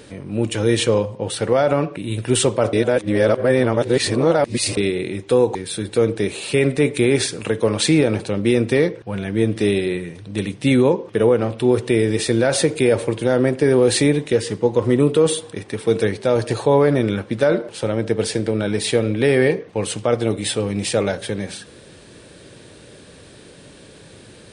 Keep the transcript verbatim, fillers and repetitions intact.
Muchos de ellos observaron, incluso partieron de la pena diciendo que todo, sobre todo entre gente que es reconocida en nuestro ambiente o en el ambiente delictivo, pero bueno, tuvo este desenlace que afortunadamente debo decir que hace pocos minutos este, fue entrevistado este joven en el hospital, solamente presenta una lesión leve, por su parte no quiso iniciar las acciones